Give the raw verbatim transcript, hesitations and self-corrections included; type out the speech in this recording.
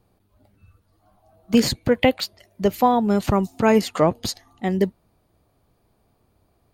This protects the farmer from price drops and the